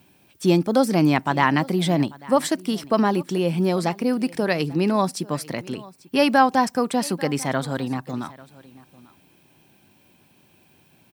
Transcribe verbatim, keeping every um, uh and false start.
Tieň podozrenia padá na tri ženy. Vo všetkých pomaly tlie hnev za krivdy, ktoré ich v minulosti postretli. Je iba otázkou času, kedy sa rozhorí naplno.